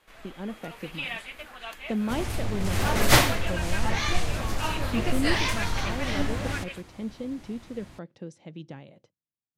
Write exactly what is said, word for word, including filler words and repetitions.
The unaffected mice. The mice that were not continued to have higher levels of hypertension due to their fructose-heavy diet.